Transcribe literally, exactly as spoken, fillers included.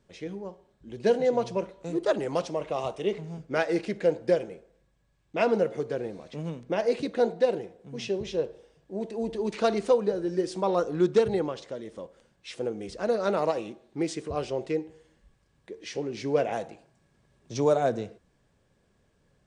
ماشي هو لو ديرني ماتش برك لو ديرني ماتش ماركا هاتريك مع ايكيب كانت ديرني مع من ربحوا ديرني ماتش مع ايكيب كانت ديرني واش واش وتكاليفاو اللي اسم الله لو ديرني ماتش تكاليفاو شفنا ميسي. انا انا رايي ميسي في الارجنتين شغل جوار عادي جوار عادي